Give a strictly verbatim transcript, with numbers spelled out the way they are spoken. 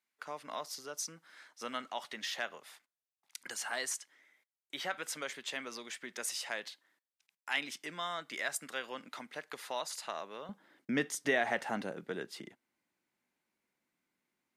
kaufen auszusetzen, sondern auch den Sheriff. Das heißt, ich habe jetzt zum Beispiel Chamber so gespielt, dass ich halt eigentlich immer die ersten drei Runden komplett geforst habe mit der Headhunter-Ability.